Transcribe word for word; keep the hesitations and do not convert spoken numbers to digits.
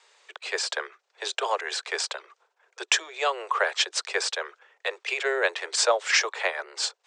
It kissed him, his daughters kissed him, the two young Cratchits kissed him, and Peter and himself shook hands.